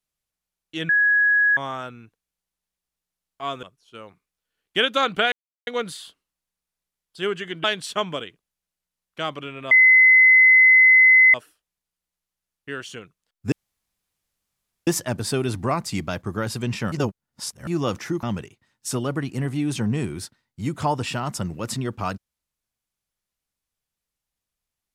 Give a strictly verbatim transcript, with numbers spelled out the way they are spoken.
in on on the month. So get it done, Penguins. See what you can find somebody competent enough here soon. This episode is brought to you by Progressive Insurance. You love true comedy, celebrity interviews, or news. You call the shots on what's in your podcast.